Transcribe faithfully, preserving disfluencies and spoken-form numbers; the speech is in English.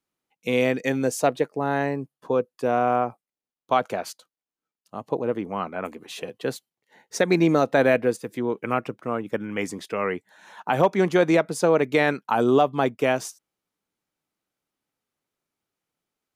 and in the subject line, put uh, podcast. I'll put whatever you want. I don't give a shit. Just send me an email at that address. If you're an entrepreneur, you got an amazing story. I hope you enjoyed the episode. Again, I love my guests.